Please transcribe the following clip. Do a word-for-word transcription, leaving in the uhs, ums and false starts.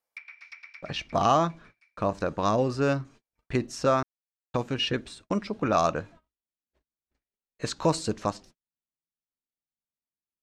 Bei Spar kauft er Brause, Pizza, Kartoffelchips und Schokolade. Es kostet fast